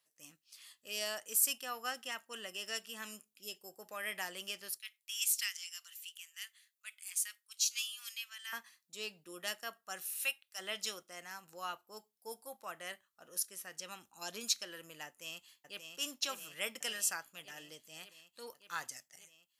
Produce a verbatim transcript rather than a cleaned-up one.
सकते हैं। इससे क्या होगा कि आपको लगेगा कि हम ये कोको पाउडर डालेंगे तो उसका टेस्ट आ जाएगा बर्फ़ी के अंदर, बट ऐसा कुछ नहीं होने वाला। जो एक डोडा का परफेक्ट कलर जो होता है ना, वो आपको कोको पाउडर और उसके साथ जब हम ऑरेंज कलर मिलाते हैं या पिंच ऑफ रेड कलर साथ में डाल लेते हैं तो आ जाता है।